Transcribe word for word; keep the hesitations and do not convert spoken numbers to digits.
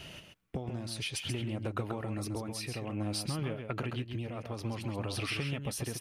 Полное осуществление договора на сбалансированной основе оградит мир от возможного разрушения посредством